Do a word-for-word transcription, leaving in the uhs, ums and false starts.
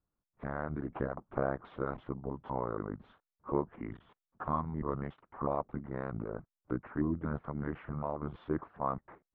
handicap-accessible toilets, cookies, communist propaganda, the true definition of a sick fuck.